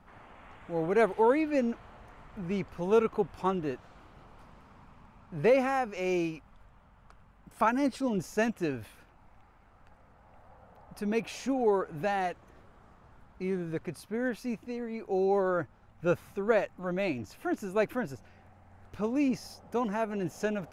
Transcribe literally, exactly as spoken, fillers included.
or whatever, or even the political pundit, they have a financial incentive to make sure that either the conspiracy theory or the threat remains. For instance, like for instance, police don't have an incentive